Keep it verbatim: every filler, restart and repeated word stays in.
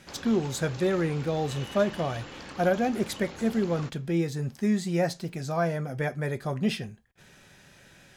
Schools have varying goals and foci, and I don't expect everyone to be as enthusiastic as I am about metacognition.